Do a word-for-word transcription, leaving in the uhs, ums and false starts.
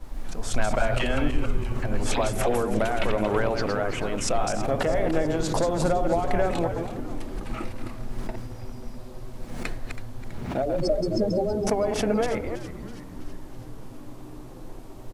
It'll snap back in, and it'll slide forward and backward on the rails that are actually inside. Okay, and then just close it up, lock it up. That looks like a simple installation to me.